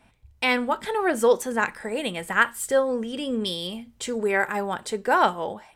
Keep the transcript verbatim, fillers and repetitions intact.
And what kind of results is that creating? Is that still leading me to where I want to go?